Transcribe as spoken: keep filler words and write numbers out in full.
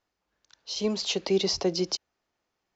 симс четыреста детей